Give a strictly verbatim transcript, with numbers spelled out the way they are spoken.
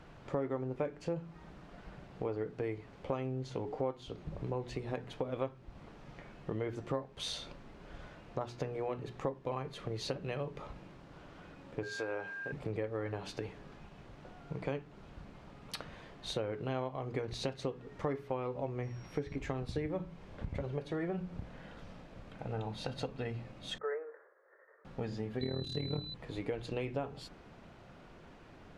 programming the vector, whether it be planes or quads, or multi-hex, whatever. Remove the props. Last thing you want is prop bites when you're setting it up, because uh, it can get very nasty. Okay, so now I'm going to set up the profile on my Frisky transceiver, transmitter even, and then I'll set up the screen with the video receiver, because you're going to need that.